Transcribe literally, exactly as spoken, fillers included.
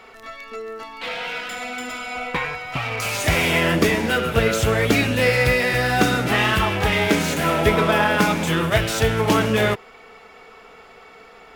Stand in the place where you live. Now face no. Think about direction, wonder.